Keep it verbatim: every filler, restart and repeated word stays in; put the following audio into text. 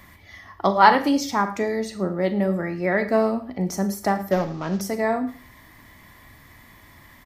A lot of these chapters were written over a year ago, and some stuff filmed months ago.